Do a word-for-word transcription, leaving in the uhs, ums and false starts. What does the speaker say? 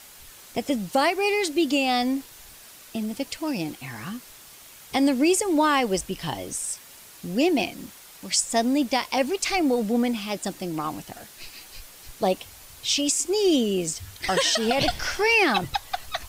that the vibrators began in the Victorian era. And the reason why was because women were suddenly, di- every time a woman had something wrong with her, like she sneezed or she had a cramp